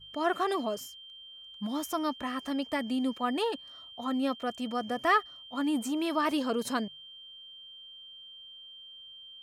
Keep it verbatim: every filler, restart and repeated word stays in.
पर्खनुहोस्, मसँग प्राथमिकता दिनुपर्ने अन्य प्रतिबद्धता अनि जिम्मेवारीहरू छन्।